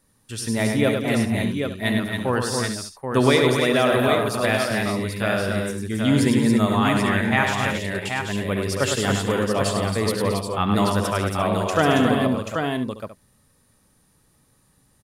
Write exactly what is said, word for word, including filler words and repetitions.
just in the idea of and, and, and of course, and of course the way it was laid out, I thought was fascinating because you're using in the lines your hashtag, which anybody, especially on Twitter, but also on Facebook, um, knows that's how you follow a trend, look up a trend, look up